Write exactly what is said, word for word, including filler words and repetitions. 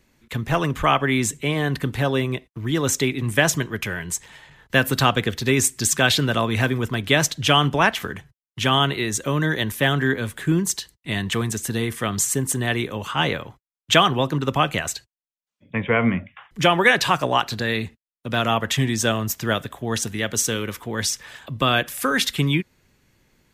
compelling properties and compelling real estate investment returns. That's the topic of today's discussion that I'll be having with my guest, John Blatchford. John is owner and founder of Kunst and joins us today from Cincinnati, Ohio. John, welcome to the podcast. Thanks for having me. John, we're going to talk a lot today about opportunity zones throughout the course of the episode, of course. But first, can you